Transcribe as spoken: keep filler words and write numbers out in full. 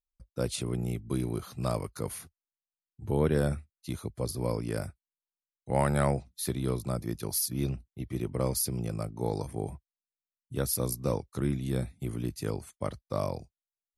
оттачивании боевых навыков. «Боря!» — тихо позвал я. «Понял», — серьезно ответил свин и перебрался мне на голову. Я создал крылья и влетел в портал.